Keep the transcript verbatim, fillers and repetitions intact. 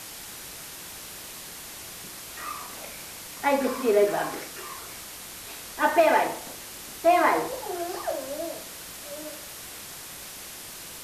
Ai vestir ai babi. A pevaj. Pevaj.